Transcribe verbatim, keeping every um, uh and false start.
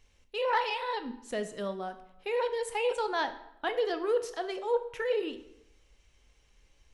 Here I am, says Ill Luck, here in this hazelnut, under the roots of the oak tree.